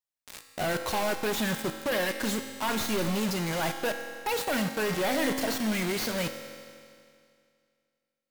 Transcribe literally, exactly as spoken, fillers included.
or call our person for prayer, because obviously you have needs in your life. But I just want to encourage you. I heard a testimony recently